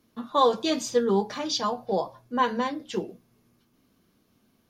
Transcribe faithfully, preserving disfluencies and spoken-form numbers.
然后电磁炉开小火慢慢煮。